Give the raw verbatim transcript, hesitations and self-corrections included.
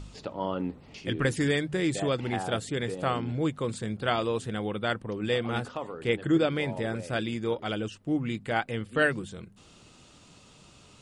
El presidente y su administración están muy concentrados en abordar problemas que crudamente han salido a la luz pública en Ferguson.